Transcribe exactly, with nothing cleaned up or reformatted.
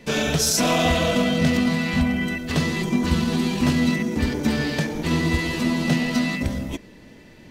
The sun.